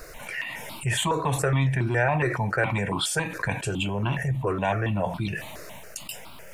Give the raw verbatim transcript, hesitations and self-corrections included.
Il suo accostamento ideale è con carni rosse, cacciagione e pollame nobile.